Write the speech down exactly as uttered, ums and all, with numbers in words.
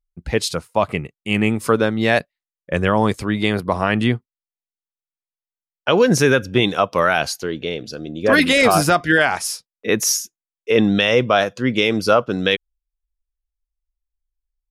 pitched a fucking inning for them yet, and they're only three games behind you? I wouldn't say that's being up our ass three games. I mean, you got three games caught. Is up your ass. It's in May, by three games up in May.